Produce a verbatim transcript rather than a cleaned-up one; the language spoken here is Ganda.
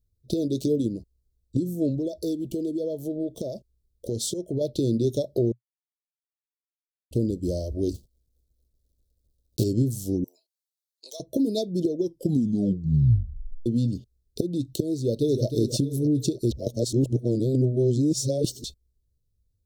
Ettendekero lino livumbula ebitone by'abavubuka kw'ossa okubatendeka obutone byabwe. Ebivvulu nga kkumi na bbiri ogw'ekkumi n'ebiri Eddie Kenzo yategeka ekivvulu kye akasuutuko n'endoboozi n'essaaki